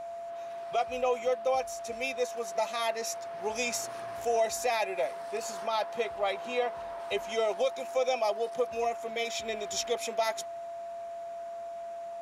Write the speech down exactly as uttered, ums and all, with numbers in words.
Let me know your thoughts. To me, this was the hottest release for Saturday. This is my pick right here. If you're looking for them, I will put more information in the description box.